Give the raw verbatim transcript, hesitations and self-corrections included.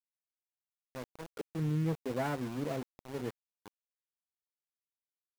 Es un niño que va a vivir al lado de